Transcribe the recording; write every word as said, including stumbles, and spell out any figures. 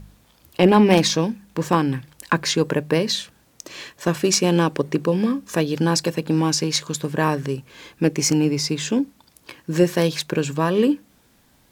Ένα μέσο που θα είναι αξιοπρεπές, θα αφήσει ένα αποτύπωμα, θα γυρνάς και θα κοιμάσαι ήσυχο το βράδυ με τη συνείδησή σου, δεν θα έχεις προσβάλει